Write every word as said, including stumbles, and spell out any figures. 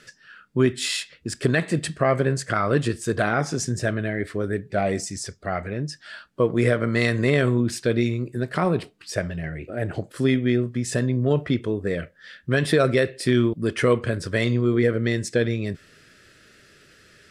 which is connected to Providence College. It's the diocesan seminary for the Diocese of Providence, but we have a man there who's studying in the college seminary, and hopefully we'll be sending more people there. Eventually I'll get to Latrobe, Pennsylvania, where we have a man studying in